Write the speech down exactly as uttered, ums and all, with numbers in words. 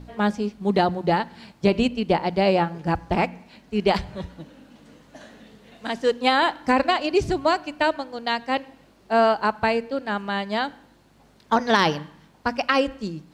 masih muda-muda, jadi tidak ada yang gaptek, tidak. Maksudnya karena ini semua kita menggunakan uh, apa itu namanya online, pakai I T.